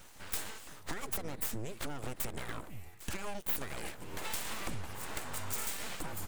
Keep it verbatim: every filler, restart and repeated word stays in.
Weiter mit Nico Rittenau. Teil zwei.